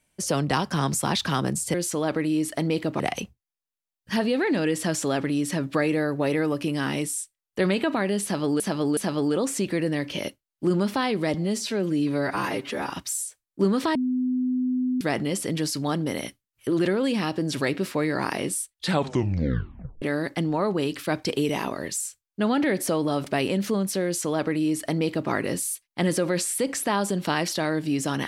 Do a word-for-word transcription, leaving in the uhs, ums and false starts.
Stone.com slash comments to celebrities and makeup day. Have you ever noticed how celebrities have brighter, whiter looking eyes? Their makeup artists have a, have a, have a little secret in their kit. Lumify Redness Reliever Eye Drops. Lumify redness in just one minute. It literally happens right before your eyes to help them brighter and more awake for up to eight hours. No wonder it's so loved by influencers, celebrities, and makeup artists, and has over six thousand five-star reviews on